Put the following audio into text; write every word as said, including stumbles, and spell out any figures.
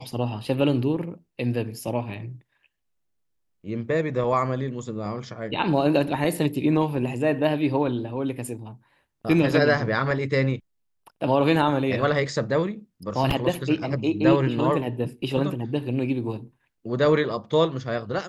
بصراحه شايف بالون دور امبابي الصراحه يعني. امبابي ده هو عمل ايه الموسم ده؟ ما عملش يا حاجه. عم هو انت احنا لسه متفقين ان هو في الحذاء الذهبي هو اللي هو اللي كسبها. آه، فين حذاء رافينيا ذهبي طيب؟ عمل ايه تاني؟ طب هو رافينيا عمل ايه يعني ولا يعني؟ هيكسب دوري؟ هو برشلونه خلاص الهداف كسب، ايه يعني؟ اخد ايه ايه الدوري ايه شغلانه النهارده الهداف؟ ايه شغلانه ود- الهداف غير انه يجيب جوان؟ ودوري الابطال مش هياخده. لا